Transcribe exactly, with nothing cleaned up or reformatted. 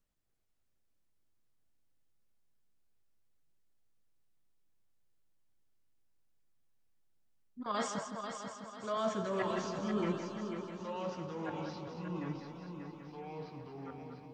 Nossa, nossa, Douglas. Nossa, Douglas. Nossa, Douglas.